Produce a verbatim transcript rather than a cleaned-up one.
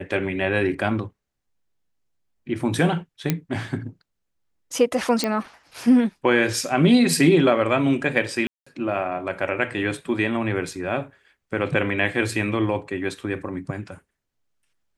me terminé dedicando. Y funciona, sí. Sí, te funcionó. Pues a mí sí, la verdad nunca ejercí la, la carrera que yo estudié en la universidad, pero terminé ejerciendo lo que yo estudié por mi cuenta.